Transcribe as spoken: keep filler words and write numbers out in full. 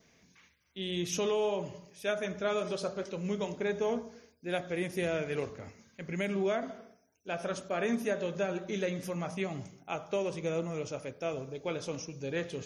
y solo se ha centrado en dos aspectos muy concretos de la experiencia de Lorca. En primer lugar, la transparencia total y la información a todos y cada uno de los afectados de cuáles son sus derechos